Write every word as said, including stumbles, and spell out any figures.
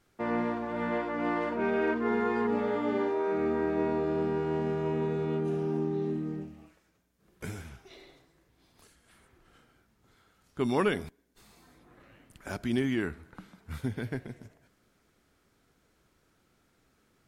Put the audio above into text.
Good morning. Happy New Year.